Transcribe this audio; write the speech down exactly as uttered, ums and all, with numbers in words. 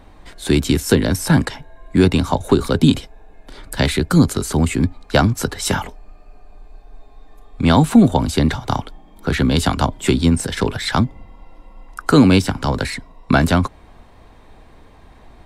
随即四人散开，约定好会合地点，开始各自搜寻杨子的下落。苗凤凰先找到了，可是没想到却因此受了伤。更没想到的是，满江